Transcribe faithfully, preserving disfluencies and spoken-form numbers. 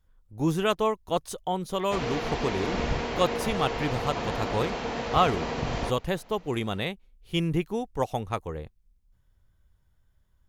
গুজৰাটৰ কচ্চ অঞ্চলৰ লোকসকলেও কচ্চি মাতৃভাষাত কথা কয় আৰু যথেষ্ট পৰিমাণে সিন্ধিকো প্ৰশংসা কৰে।